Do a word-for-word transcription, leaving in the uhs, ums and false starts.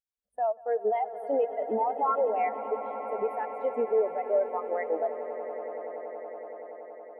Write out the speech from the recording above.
So for lips, to make it more long wear, so besides just using a regular long wear lip,